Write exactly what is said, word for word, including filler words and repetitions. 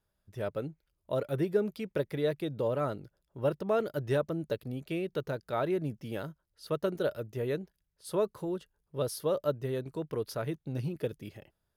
अध्यापन और अधिगम की प्रक्रिया के दौरान वर्तमान अध्यापन तकनीकें तथा कार्यनीतियाँ स्वतंत्र अध्ययन, स्व खोज व स्व अध्ययन को प्रोत्साहित नहीं करती हैं।